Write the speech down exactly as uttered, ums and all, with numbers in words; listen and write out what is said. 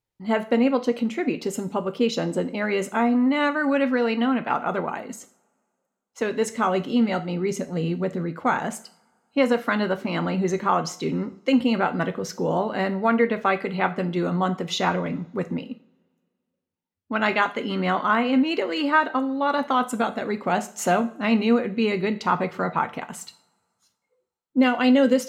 and have been able to contribute to some publications in areas I never would have really known about otherwise. So this colleague emailed me recently with a request. He has a friend of the family who's a college student thinking about medical school and wondered if I could have them do a month of shadowing with me. When I got the email, I immediately had a lot of thoughts about that request, so I knew it would be a good topic for a podcast. Now, I know this